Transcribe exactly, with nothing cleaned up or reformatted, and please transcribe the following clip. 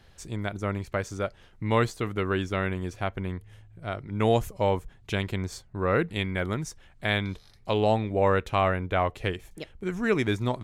in that zoning space is that most of the rezoning is happening uh, north of Jenkins Road in Nedlands and along Waratah and Dalkeith. Yep. But really, there's not